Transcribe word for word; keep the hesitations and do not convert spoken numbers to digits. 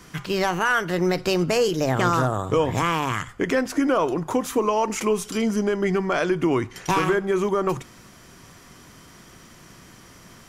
Dieser Wahnsinn mit dem Bailey und ja. so. Ja. Ja, ja. Ganz genau. Und kurz vor Ladenschluss drehen sie nämlich nochmal alle durch. Ja. Da werden ja sogar noch